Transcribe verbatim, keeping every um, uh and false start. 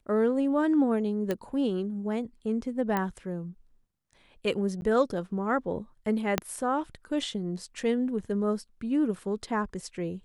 Early one morning the queen went into the bathroom. It was built of marble and had soft cushions trimmed with the most beautiful tapestry.